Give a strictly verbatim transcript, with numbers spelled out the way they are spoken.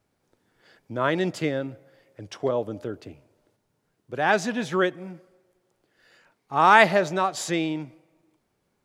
nine and ten, and twelve and thirteen. But as it is written, eye has not seen,